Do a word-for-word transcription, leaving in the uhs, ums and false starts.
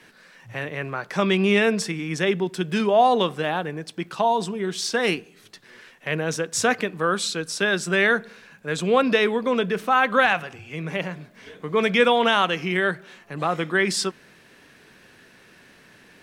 And, and my coming ins, He's able to do all of that, and it's because we are saved. And as that second verse, it says there, there's one day we're going to defy gravity, amen. We're going to get on out of here, and by the grace of